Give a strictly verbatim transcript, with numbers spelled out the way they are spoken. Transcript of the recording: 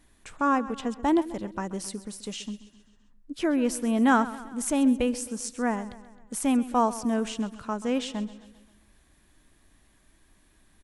tribe which has benefited by this superstition. Curiously enough, the same baseless dread, the same false notion of causation,